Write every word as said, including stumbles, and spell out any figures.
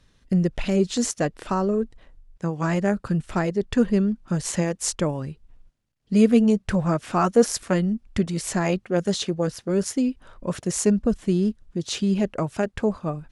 In the pages that followed, the writer confided to him her sad story, leaving it to her father's friend to decide whether she was worthy of the sympathy which he had offered to her.